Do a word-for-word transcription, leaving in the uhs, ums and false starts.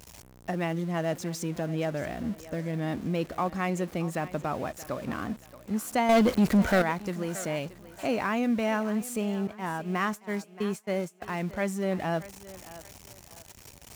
imagine how that's received on the other end. They're going to make all kinds of things up about what's going on. Instead, you can proactively say, hey, I am balancing a master's thesis. I'm president of